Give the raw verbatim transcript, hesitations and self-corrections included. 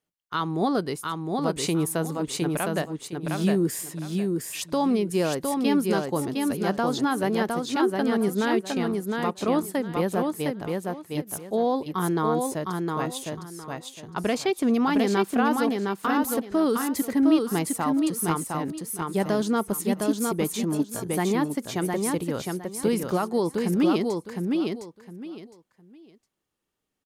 А молодость, а молодость вообще не созвучна, не правда? Youth, youth. Что мне делать? Что с кем знакомиться? Кем я должна заняться чем-то, но не знаю чем. Не знаю Вопросы чем. без ответов. Без ответов. All unanswered questions. questions. Обращайте внимание Обращайте на фразу на фразу I'm supposed to commit myself to something. Я должна посвятить себя чему-то, заняться чем-то всерьез. То есть глагол commit